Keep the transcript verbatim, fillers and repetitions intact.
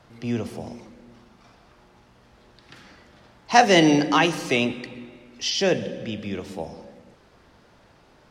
beautiful. Heaven, I think, should be beautiful.